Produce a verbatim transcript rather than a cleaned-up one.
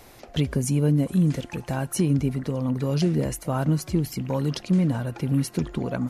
prikazivanja i interpretacije individualnog doživljaja stvarnosti u simboličkim i narativnim strukturama.